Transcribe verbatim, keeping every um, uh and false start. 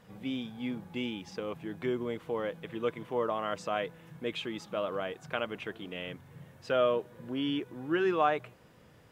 V U D. So if you're Googling for it, if you're looking for it on our site, make sure you spell it right. It's kind of a tricky name. So we really like